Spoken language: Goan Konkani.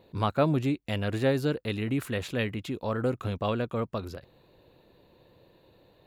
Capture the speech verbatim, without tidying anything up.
म्हाका म्हजी एनर्जायझर एलईडी फ्लॅशलायटीची ऑर्डर खंय पावल्या कळपाक जाय